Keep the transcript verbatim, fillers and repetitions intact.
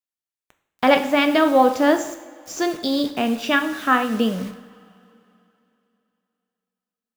Alexander Wolters, Sun Yi and Chiang Hai-ding.